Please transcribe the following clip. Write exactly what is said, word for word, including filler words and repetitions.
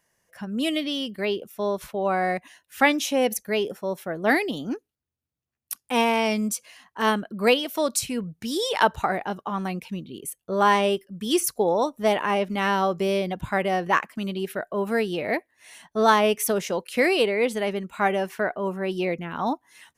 community, grateful for friendships, grateful for learning, and um, grateful to be a part of online communities like B-School that I've now been a part of that community for over a year, like Social Curators that I've been part of for over a year now,